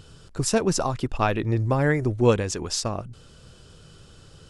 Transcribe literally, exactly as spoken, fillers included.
Cosette was occupied in admiring the wood as it was sawed.